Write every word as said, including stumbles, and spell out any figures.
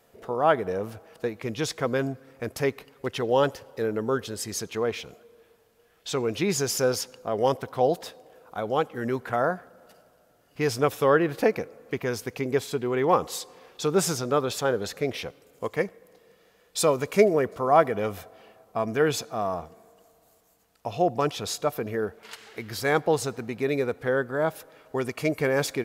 prerogative that you can just come in and take what you want in an emergency situation. So when Jesus says, I want the colt, I want your new car, he has enough authority to take it because the king gets to do what he wants. So this is another sign of his kingship, okay? So the kingly prerogative, um, there's uh, a whole bunch of stuff in here, examples at the beginning of the paragraph where the king can ask you